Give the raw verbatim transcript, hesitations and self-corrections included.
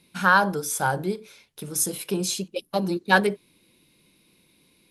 errado, sabe? Que você fica instigado em cada